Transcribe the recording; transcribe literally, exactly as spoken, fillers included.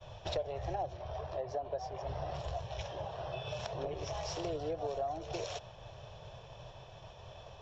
चल रहे थे ना अभी एग्ज़ाम का सीज़न था, मैं इसलिए ये बोल रहा हूँ कि